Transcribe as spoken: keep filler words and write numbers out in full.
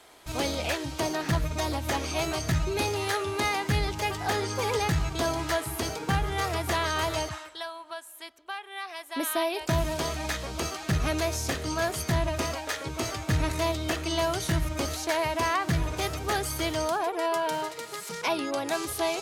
والامتى انا هفضل افهمك من يوم ما قابلتك قلتلك لو بصيت بره هزعلك لو بصيت بره هزعلك مسيطرة همشيك مسطرة هخليك لو شفت في شارع بنت تبص لورا ايوه انا مسيطرة